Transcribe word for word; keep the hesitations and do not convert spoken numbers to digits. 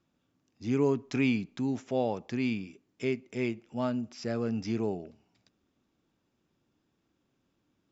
zero three two four three eight eight one seven zero